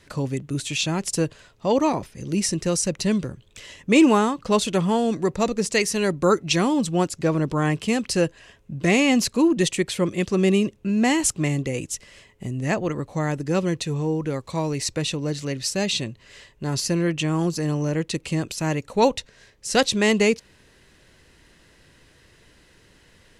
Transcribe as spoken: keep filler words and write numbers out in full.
COVID booster shots to hold off at least until September. Meanwhile, closer to home, Republican State Senator Burt Jones wants Governor Brian Kemp to ban school districts from implementing mask mandates. And that would require the governor to hold or call a special legislative session. Now, Senator Jones, in a letter to Kemp, cited, quote, such mandates